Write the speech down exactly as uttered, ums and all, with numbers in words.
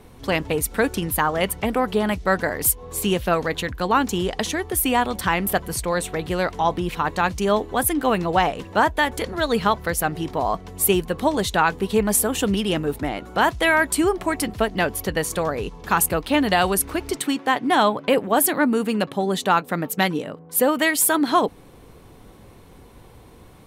plant-based protein salads, and organic burgers. C F O Richard Galanti assured the Seattle Times that the store's regular all-beef hot dog deal wasn't going away, but that didn't really help for some people. Save the Polish Dog became a social media movement, but there are two important footnotes to this story. Costco Canada was quick to tweet that no, it wasn't removing the Polish Dog from its menu, so there's some hope.